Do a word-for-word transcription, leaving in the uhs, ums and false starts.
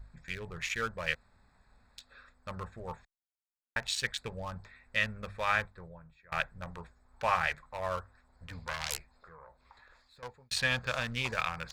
field are shared by a number four, match six to one, and the five to one shot, number five, our Dubai Girl. So from Santa Anita on a